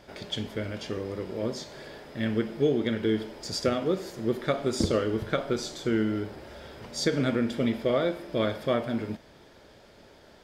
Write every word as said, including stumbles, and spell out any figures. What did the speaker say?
kitchen furniture or what it was. And we, what we're going to do to start with, we've cut this, sorry, we've cut this to seven hundred twenty-five by five hundred.